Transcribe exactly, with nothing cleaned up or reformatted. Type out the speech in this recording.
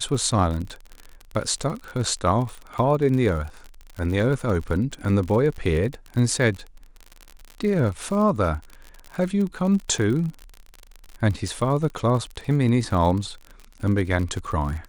was silent, but stuck her staff hard in the earth, and the earth opened, and the boy appeared, and said, "Dear father, have you come too?" And his father clasped him in his arms, and began to cry.